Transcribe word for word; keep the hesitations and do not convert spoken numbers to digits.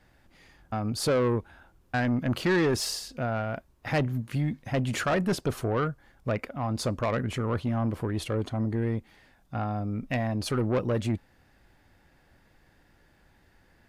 Um, so I'm I'm curious. Uh, had you had you tried this before, like on some product that you're working on before you started Tamagui, um, and sort of what led you?